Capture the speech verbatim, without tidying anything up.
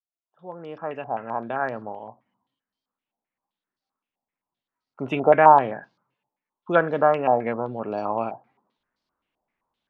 ช่วงนี้ใครจะหางานได้อะหมอ จริง ๆ ก็ได้อะ เพื่อนก็ได้งานกันไปหมดแล้วอะ